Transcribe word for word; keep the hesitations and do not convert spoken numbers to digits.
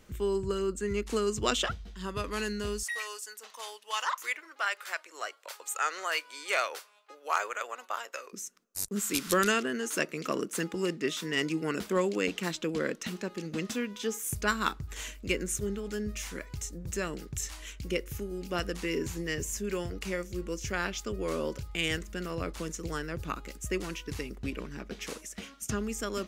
full loads in your clothes washer? How about running those clothes in some cold water? Freedom to buy crappy light bulbs. I'm like, yo, why would I want to buy those? Let's see, burnout in a second, call it simple addition, and you want to throw away cash to wear a tank top in winter? Just stop. Getting swindled and tricked. Don't. Get fooled by the business who don't care if we both trash the world and spend all our coins to line their pockets. They want you to think we don't have a choice. It's time we celebrate